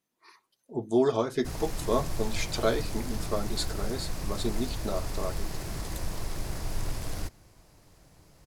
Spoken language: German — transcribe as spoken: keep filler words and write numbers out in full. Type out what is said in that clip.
Obwohl häufig Opfer von Streichen im Freundeskreis war sie nicht nachtragend.